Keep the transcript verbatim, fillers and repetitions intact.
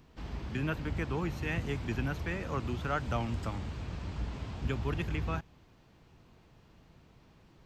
Business वे के दो हिस्से हैं, एक बिजनेस पे और दूसरा डाउनटाउन। जो बुर्ज खलीफा